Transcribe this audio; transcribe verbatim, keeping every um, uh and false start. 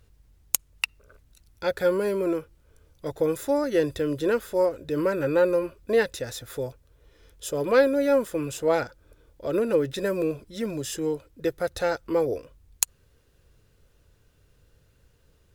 Akanman mu no, ɔkɔmfo yɛ ntamgyinafoɔ de ma nananom ne ateasefoɔ. So ɔman no yɛ mfomso a, ɔno na ogyina mu yi musuo de pata ma wɔn.